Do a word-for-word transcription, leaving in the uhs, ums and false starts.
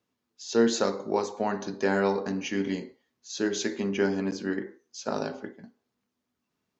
Sursok was born to Darrell and Julie Sursok in Johannesburg, South Africa.